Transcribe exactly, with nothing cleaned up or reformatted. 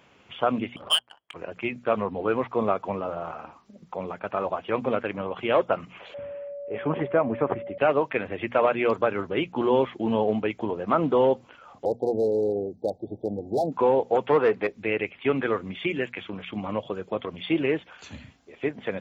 SAM dieciocho. Porque aquí, claro, nos movemos con la, con la, con la catalogación, con la terminología OTAN. Es un sistema muy sofisticado que necesita varios, varios vehículos, uno un vehículo de mando, otro de, de adquisición del blanco, otro de, de, de erección de los misiles, que es un, es un manojo de cuatro misiles. Sí. Es decir, se